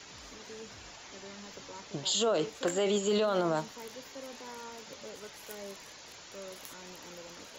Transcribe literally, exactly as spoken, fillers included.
Джой, позови Зеленого.